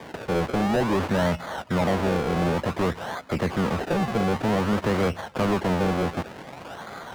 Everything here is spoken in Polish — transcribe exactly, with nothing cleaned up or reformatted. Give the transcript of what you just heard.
odległość na, na razie etapie takim wstępnym, bo to możliwe, że cały ten będzie